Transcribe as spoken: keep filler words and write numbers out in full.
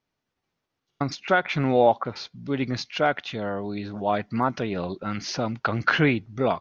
Construction workers building a structure with white material and some concrete blocks.